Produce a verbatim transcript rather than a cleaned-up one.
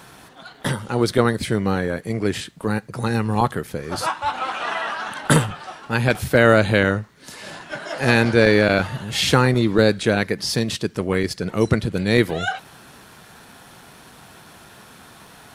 I was going through my uh, English gra- glam rocker phase. I had Farrah hair and a uh, shiny red jacket cinched at the waist and open to the navel.